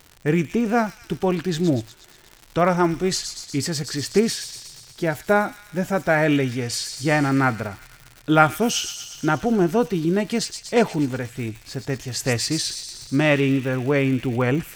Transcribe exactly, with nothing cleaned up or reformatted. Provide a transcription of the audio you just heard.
Ρητίδα του πολιτισμού. Τώρα θα μου πεις, είσαι σεξιστής και αυτά δεν θα τα έλεγες για έναν άντρα. Λάθος. Να πούμε εδώ ότι οι γυναίκες έχουν βρεθεί σε τέτοιες θέσεις, marrying their way into wealth,